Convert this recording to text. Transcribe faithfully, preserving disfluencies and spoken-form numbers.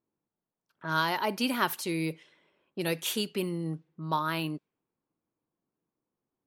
uh, I did have to, you know, keep in mind